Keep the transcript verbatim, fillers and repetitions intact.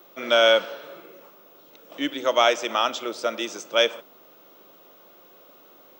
Äh, üblicherweise im Anschluss an dieses Treffen